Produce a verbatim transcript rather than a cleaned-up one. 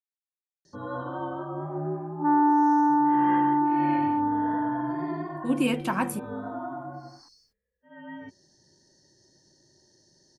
蝴蝶炸鸡。